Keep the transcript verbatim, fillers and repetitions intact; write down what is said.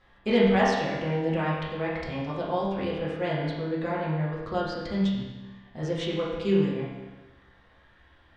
It impressed her during the drive to the rectangle that all three of her friends were regarding her with close attention, as if she were peculiar.